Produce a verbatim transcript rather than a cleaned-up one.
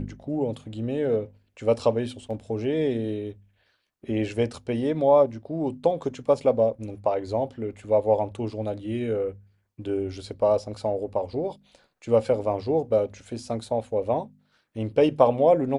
Du coup, entre guillemets, euh, tu vas travailler sur son projet et, et je vais être payé, moi, du coup, autant que tu passes là-bas. Donc, par exemple, tu vas avoir un taux journalier euh, de, je sais pas, cinq cents euros par jour. Tu vas faire vingt jours, bah, tu fais cinq cents fois vingt et il me paye par mois le nombre